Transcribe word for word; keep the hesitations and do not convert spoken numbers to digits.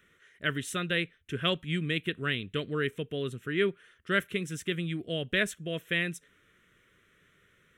every Sunday to help you make it rain. Don't worry if football isn't for you. DraftKings is giving you all basketball fans